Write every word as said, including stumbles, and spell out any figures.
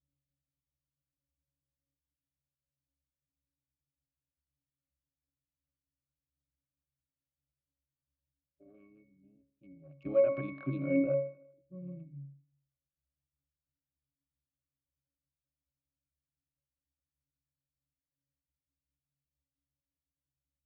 Mm, qué buena película, ¿verdad? Mm.